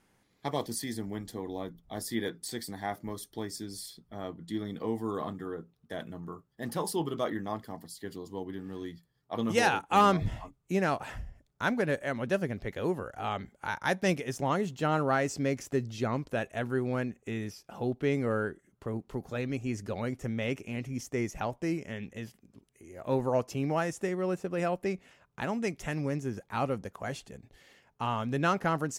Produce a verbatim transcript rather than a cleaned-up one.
How about the season win total? I, I see it at six and a half most places, uh, dealing over or under at that number. And tell us a little bit about your non-conference schedule as well. We didn't really, I don't know. Yeah, um, you know, I'm gonna, I'm definitely gonna pick over. Um, I, I think as long as John Rhys makes the jump that everyone is hoping or pro- proclaiming he's going to make, and he stays healthy and is overall team-wise stay relatively healthy, I don't think ten wins is out of the question. Um, the non-conference